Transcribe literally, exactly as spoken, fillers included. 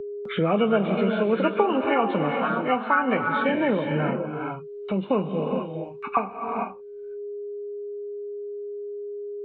主要的问题就是我这个动态要怎么发，要发哪些内容呢？很困惑。